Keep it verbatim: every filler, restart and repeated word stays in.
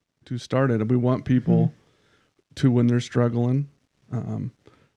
to start it. We want people mm-hmm. to, when they're struggling, um,